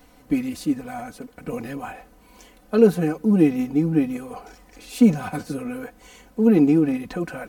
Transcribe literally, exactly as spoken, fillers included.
ပေတွေရှိသလားဆိုတော့နေပါတယ်အဲ့လိုဆိုရင်ဥပဒေတွေနည်းဥပဒေတွေကိုရှိလားဆိုတော့ဥပဒေနည်းဥပဒေတွေထုတ်ထား